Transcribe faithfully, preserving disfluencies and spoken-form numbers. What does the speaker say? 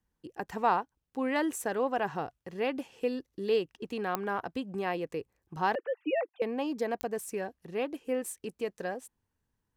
अथवा पुझल् सरोवरः red hill lake इति नाम्ना अपि ज्ञायते, भारतस्य चेन्नै जनपदस्य रेड् हिल्स् इत्यत्र स्थितः।